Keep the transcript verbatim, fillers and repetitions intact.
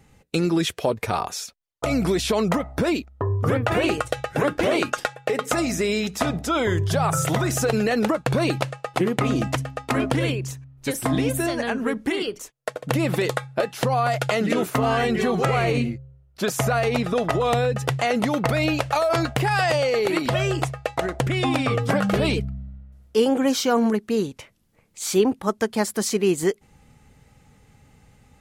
English podcast. English on repeat. Repeat. Repeat. It's easy to do. Just listen and repeat. Repeat. Repeat. Just listen and repeat. Give it a try and you'll find your way. Just say the words and you'll be okay. Repeat. Repeat. Repeat. English on repeat. 新ポッドキャストシリーズ